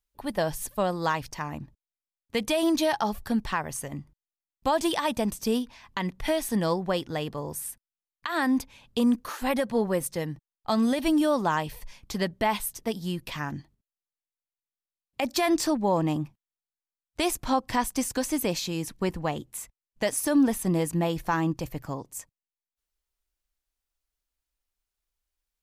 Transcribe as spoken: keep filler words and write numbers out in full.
with us for a lifetime. The danger of comparison, body identity and personal weight labels, and incredible wisdom on living your life to the best that you can. A gentle warning. This podcast discusses issues with weight that some listeners may find difficult.